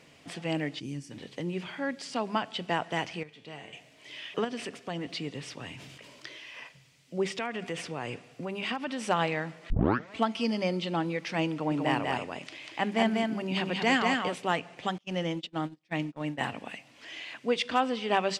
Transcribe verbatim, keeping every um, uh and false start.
of energy, isn't it? And you've heard so much about that here today. Let us explain it to you this way. We started this way. When you have a desire, plunking an engine on your train going, going that, that way. way. And then, and then when you when have, you a, have doubt, a doubt, it's like plunking an engine on the train going that way, which causes you to have a